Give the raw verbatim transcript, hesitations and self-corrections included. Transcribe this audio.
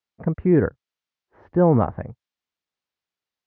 Computer. Still nothing.